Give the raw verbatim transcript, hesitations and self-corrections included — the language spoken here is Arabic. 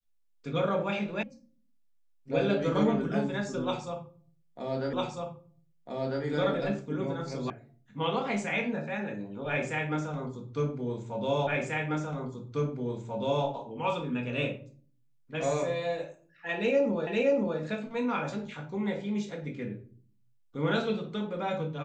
تجرب واحد واحد، لا ولا ده بيجرب تجربهم كلهم في الألف نفس كلهم. اللحظة؟ اه ده بي... لحظة. اه ده بيجرب تجرب الألف الألف كلهم في كلهم في نفس نفس اللحظة. ال... الموضوع هيساعدنا فعلا، يعني هو هيساعد مثلا في الطب والفضاء، هيساعد مثلا في الطب والفضاء ومعظم المجالات. بس اه آه، حاليا هو حاليا هو يتخاف منه علشان تحكمنا فيه مش قد كده. بمناسبة الطب بقى، كنت